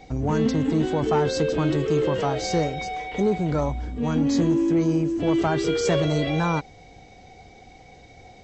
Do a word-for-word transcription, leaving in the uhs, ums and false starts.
One, two, three, four, five, six, one, two, three, four, five, six. Then you can go one, two, three, four, five, six, seven, eight, nine.